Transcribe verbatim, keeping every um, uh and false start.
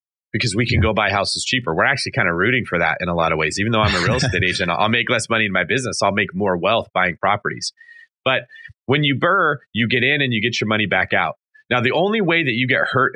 because we can yeah. go buy houses cheaper. We're actually kind of rooting for that in a lot of ways. Even though I'm a real estate agent, I'll make less money in my business. I'll make more wealth buying properties. But when you BRRRR, you get in and you get your money back out. Now, the only way that you get hurt